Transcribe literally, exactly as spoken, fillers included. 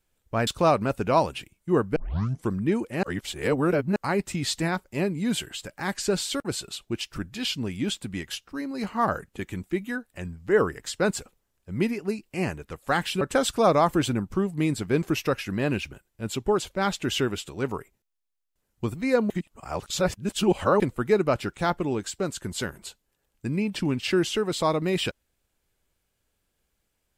By cloud methodology, you are better from new and I T staff and users to access services which traditionally used to be extremely hard to configure and very expensive, immediately and at the fraction. Our Test Cloud offers an improved means of infrastructure management and supports faster service delivery. With VMware, you can forget about your capital expense concerns, the need to ensure service automation,